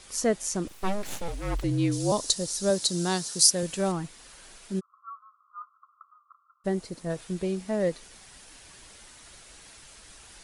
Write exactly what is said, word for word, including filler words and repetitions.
said something awful. They knew what her throat and mouth were so dry, and prevented her from being heard.